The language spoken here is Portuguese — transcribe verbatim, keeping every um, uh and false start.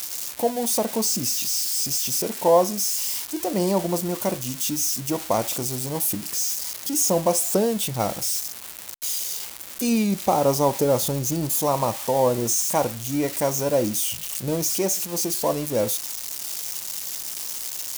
como sarcocistes, cisticercoses e também algumas miocardites idiopáticas eosinofílicas, que são bastante raras. E para as alterações inflamatórias cardíacas era isso. Não esqueça que vocês podem enviar